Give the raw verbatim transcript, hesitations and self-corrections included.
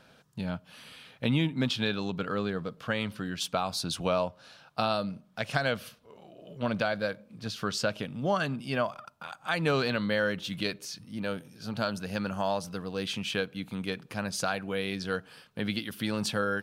Yeah. And you mentioned it a little bit earlier, but praying for your spouse as well. Um, I kind of want to dive that just for a second. One, you know, I know in a marriage you get, you know, sometimes the hem and haws of the relationship, you can get kind of sideways or maybe get your feelings hurt.